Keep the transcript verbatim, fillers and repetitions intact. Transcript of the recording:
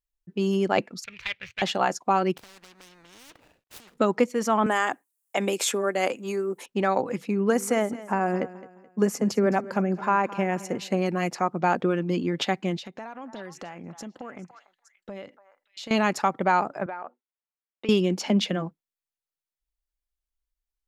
be like some type of specialized quality care they may need, focuses on that and make sure that you, you know, if you listen, uh, listen to an upcoming podcast that Shay and I talk about doing a mid-year check-in, check that out on Thursday. That's important. But Shay and I talked about, about being intentional.